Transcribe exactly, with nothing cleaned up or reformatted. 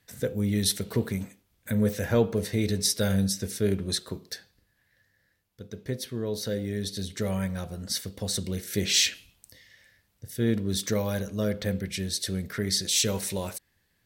that were used for cooking, and with the help of heated stones the food was cooked. But the pits were also used as drying ovens for possibly fish. The food was dried at low temperatures to increase its shelf life.